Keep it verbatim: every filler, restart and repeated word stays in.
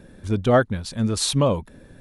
the darkness and the smoke,